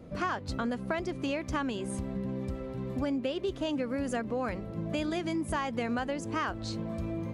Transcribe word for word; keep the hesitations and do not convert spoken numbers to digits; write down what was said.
pouch on the front of their tummies. When baby kangaroos are born, they live inside their mother's pouch.